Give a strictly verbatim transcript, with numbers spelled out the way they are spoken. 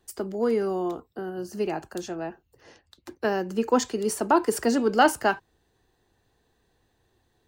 з тобою е, звірятка живе. Е, дві кошки, дві собаки. Скажи, будь ласка,